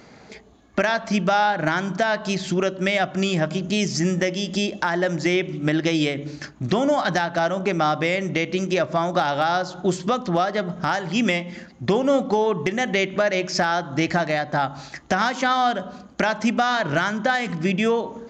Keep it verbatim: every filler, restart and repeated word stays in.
प्रतिभा रांता की सूरत में अपनी हकीकी ज़िंदगी की आलमज़ेब मिल गई है। दोनों अदाकारों के माबैन डेटिंग की अफवाहों का आगाज़ उस वक्त हुआ जब हाल ही में दोनों को डिनर डेट पर एक साथ देखा गया था। तहाशा और प्रतिभा रांता एक वीडियो